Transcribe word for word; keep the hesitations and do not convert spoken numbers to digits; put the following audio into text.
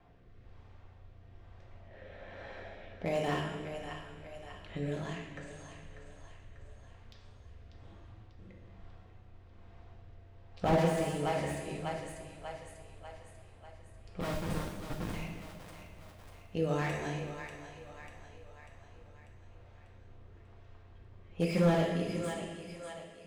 Breathe out, breathe out, breathe out, and relax. Life is deep, life is deep, life is deep, life is deep, life is deep, life is deep. Life is deep. You are light, you are light, you are light, you are light, you are light. You can let it, you can let it, you can let it, you